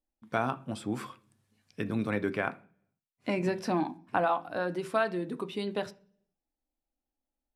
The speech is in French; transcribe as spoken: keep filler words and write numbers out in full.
Pas, on souffre. Et donc, dans les deux cas... Exactement. Alors, euh, des fois, de, de copier une personne